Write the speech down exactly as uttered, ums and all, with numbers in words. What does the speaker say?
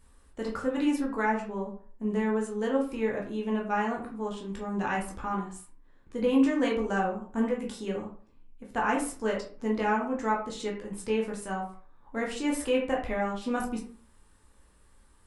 The declivities were gradual, and there was little fear of even a violent convulsion throwing the ice upon us. The danger lay below, under the keel. If the ice split, then down would drop the ship and stave herself, or if she escaped that peril, she must be